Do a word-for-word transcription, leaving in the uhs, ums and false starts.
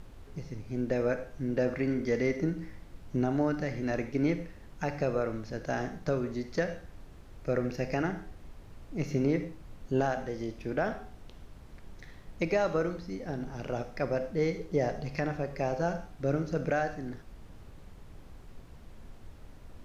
isin hin dabrin jedheetin namoota hin argineef akka barumsa ta'u jecha barumsa kana isiniif laadha jechuudha. Egaa barumsi an arraaf qabadhee dhiyaadhe kana fakkaata. Barumsa biraatiin